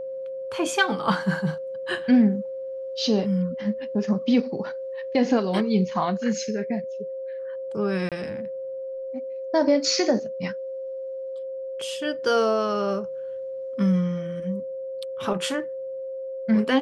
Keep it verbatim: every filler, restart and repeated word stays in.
太像了。嗯，是 嗯，有种壁虎、变色龙隐藏进去的感觉。对，那边吃的怎么样？吃的，嗯，好吃。我嗯。但